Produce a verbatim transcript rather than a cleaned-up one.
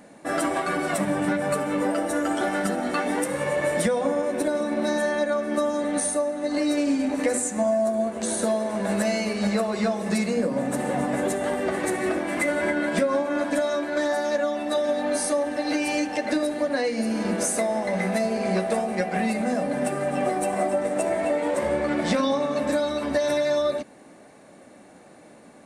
Jag drömmer om någon som är lika smart som mig och John Didion. Jag drömmer om någon som är lika dum och naiv som mig och de jag bryr mig om.